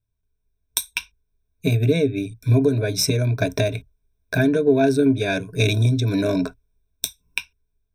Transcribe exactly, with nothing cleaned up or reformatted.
Ebiro ebi muhogo nibagiseera omu katare kandi obu waaza omu byaro eri nyingi munonga.